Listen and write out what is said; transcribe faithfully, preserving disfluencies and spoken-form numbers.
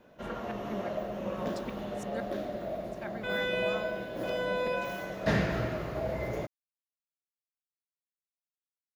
everywhere in the world.